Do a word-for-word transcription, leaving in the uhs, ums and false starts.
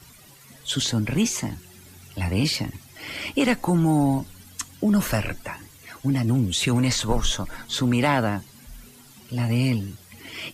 Su sonrisa, la de ella, era como una oferta, un anuncio, un esbozo. Su mirada, la de él,